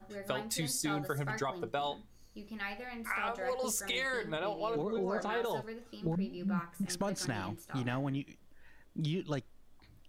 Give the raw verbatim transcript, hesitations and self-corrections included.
We're felt too to soon for him to drop the belt. You can either install I'm directly a little scared, and I don't want to move or, or title over the theme preview box. Six months now, you know, when you, you like,